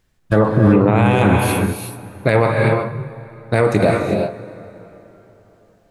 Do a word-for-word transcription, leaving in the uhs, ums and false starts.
Kalau bulan lewat lewat tidak?